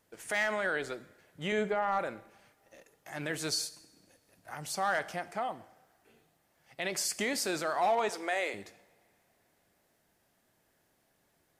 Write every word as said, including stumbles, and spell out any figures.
the family, or is it you, God? And, and there's this, I'm sorry, I can't come. And excuses are always made.